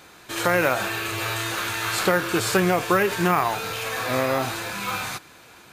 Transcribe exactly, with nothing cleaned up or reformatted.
Try to start this thing up right now. Uh,